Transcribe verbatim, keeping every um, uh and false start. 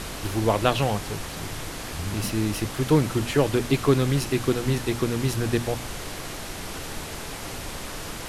de vouloir de l'argent. Hein, et c'est, c'est plutôt une culture de économise, économise, économise, ne dépense.